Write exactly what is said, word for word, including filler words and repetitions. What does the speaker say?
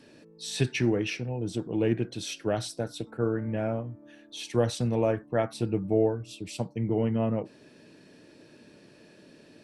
situational? Is it related to stress that's occurring now? Stress in the life, perhaps a divorce or something going on at